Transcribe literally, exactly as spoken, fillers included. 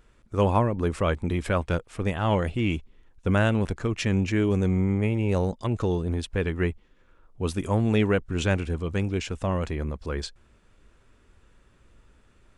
Though horribly frightened, he felt that for the hour he, the man with the Cochin Jew and the menial uncle in his pedigree, was the only representative of English authority in the place.